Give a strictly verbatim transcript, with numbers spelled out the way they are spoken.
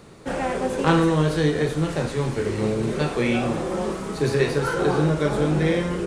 Ah, no, no, es, es una canción, pero nunca fui... Es, es, es una canción de...